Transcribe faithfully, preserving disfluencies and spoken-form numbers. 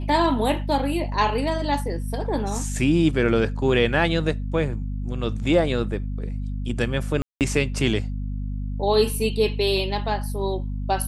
estaba muerto arriba, arriba del ascensor, ¿o no? Sí, pero lo descubren años después, unos diez años después. Y también fue noticia en Chile. Hoy sí, qué pena, pasó, pasó